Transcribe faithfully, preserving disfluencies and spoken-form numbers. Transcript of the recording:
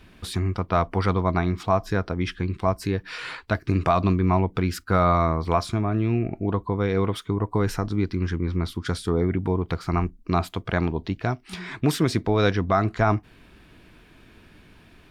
dosiahnutá tá požadovaná inflácia, tá výška inflácie, tak tým pádom by malo prísť k zlacňovaniu úrokovej, európskej úrokovej sadzby, tým, že my sme súčasťou Euriboru, tak sa nám, nás to priamo dotýka. Musíme si povedať, že banka